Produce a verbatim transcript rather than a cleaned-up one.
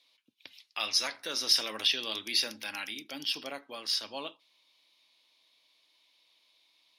Els actes de celebració del bicentenari van superar qualsevol